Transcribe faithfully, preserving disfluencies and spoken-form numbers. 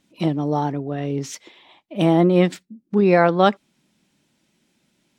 in a lot of ways. And if we are lucky